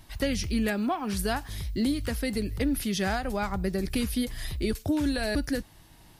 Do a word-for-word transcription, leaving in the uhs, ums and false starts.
تحتاج إلى معجزة لتفادي الانفجار. وعبد الكافي يقول كتلة